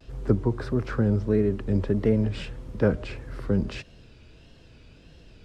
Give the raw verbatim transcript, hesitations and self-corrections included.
The books were translated into Danish, Dutch, French,